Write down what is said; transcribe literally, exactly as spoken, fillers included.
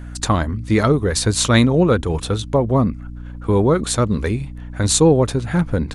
time the ogress had slain all her daughters but one, who awoke suddenly and saw what had happened.